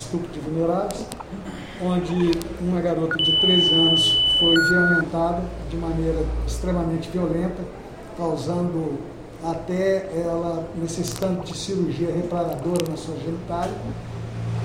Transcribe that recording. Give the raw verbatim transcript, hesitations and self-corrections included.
estupro de vulneráveis, onde uma garota de treze anos foi violentada de maneira extremamente violenta, causando até ela necessitando de cirurgia reparadora na sua genitália.